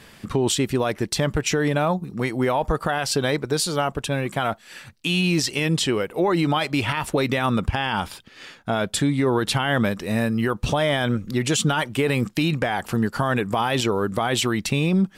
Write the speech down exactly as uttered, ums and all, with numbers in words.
Pool, see if you like the temperature. You know, we, we all procrastinate, but this is an opportunity to kind of ease into it. Or you might be halfway down the path uh, to your retirement, and your plan, you're just not getting feedback from your current advisor or advisory team.